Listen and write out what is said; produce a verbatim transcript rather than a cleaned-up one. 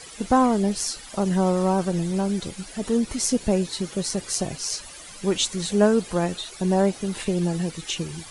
The Baroness, on her arrival in London, had anticipated the success which this low-bred American female had achieved.